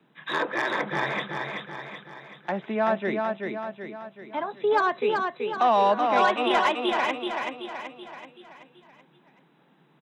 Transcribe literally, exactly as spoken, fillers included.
I see Audrey. I see Audrey. I don't see Audrey. Oh, okay. Oh, I see her. I see her. I see her. I see her. I see her.